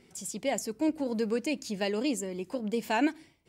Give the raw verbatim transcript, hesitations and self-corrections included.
Participer à ce concours de beauté qui valorise les courbes des femmes.